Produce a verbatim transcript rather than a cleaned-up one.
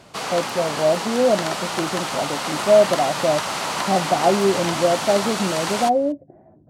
cultural worldview and not just using for other people, but also have value in your pleasures and their desires.